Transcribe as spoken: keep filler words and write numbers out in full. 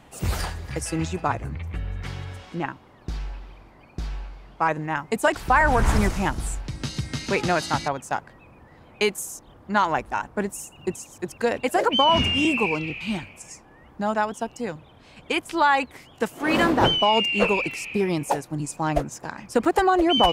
as soon as you buy them. Now. Buy them now. It's like fireworks in your pants. Wait, no, it's not. That would suck. It's not like that, but it's it's it's good. It's like a bald eagle in your pants. No, that would suck too. It's like the freedom that bald eagle experiences when he's flying in the sky. So put them on your bald